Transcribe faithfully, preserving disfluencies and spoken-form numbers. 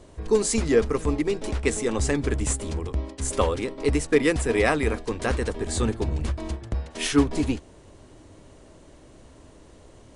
Consiglio e approfondimenti che siano sempre di stimolo, storie ed esperienze reali raccontate da persone comuni. Shu ti vu.